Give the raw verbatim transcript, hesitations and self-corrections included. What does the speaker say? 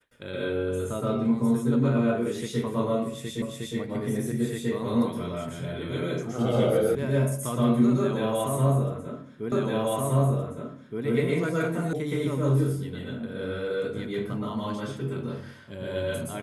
Ee, stadyum konserinde bayağı böyle fişek falan, fişek, fişek makinesi, fişek falan atıyorlarmış yani. Evet, çok iyi. Bir de stadyumda devasa zaten. Böyle devasa zaten. Böyle en uzaktan keyif alıyorsun yine. Ee, yakından anlaştık da.